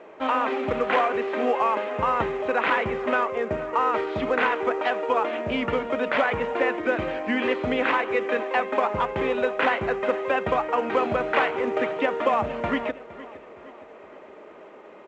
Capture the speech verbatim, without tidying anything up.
Uh, from the wildest water, uh, to the highest mountains, uh, you and I forever, even for the driest desert, you lift me higher than ever, I feel as light as a feather, and when we're fighting together, we can